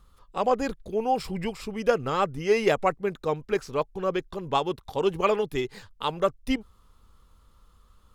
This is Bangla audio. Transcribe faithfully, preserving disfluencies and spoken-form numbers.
আমাদের কোনও সুযোগ সুবিধা না দিয়েই অ্যাপার্টমেন্ট কমপ্লেক্স রক্ষণাবেক্ষণ বাবদ খরচ বাড়ানোতে আমরা তীব্র